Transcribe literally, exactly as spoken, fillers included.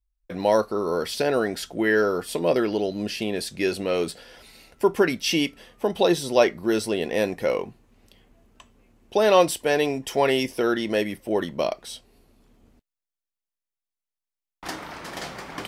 marker or a centering square or some other little machinist gizmos for pretty cheap from places like Grizzly and Enco. Plan on spending twenty, thirty, maybe forty bucks.